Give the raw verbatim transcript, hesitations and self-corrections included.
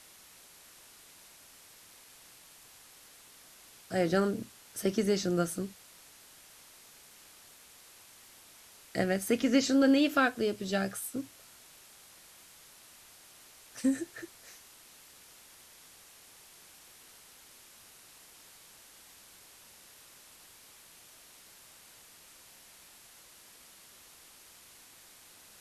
Hayır canım, sekiz yaşındasın. Evet, sekiz yaşında neyi farklı yapacaksın?